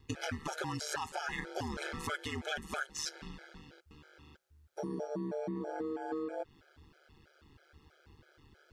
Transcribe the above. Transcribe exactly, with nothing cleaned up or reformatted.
And Pokemon Sapphire, only for Game Boy Advance.